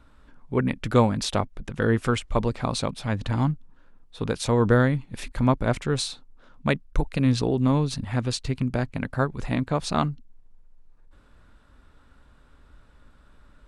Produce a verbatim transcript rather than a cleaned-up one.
Wouldn't it to go and stop at the very first public house outside the town, so that Sowerberry, if he come up after us, might poke in his old nose and have us taken back in a cart with handcuffs on?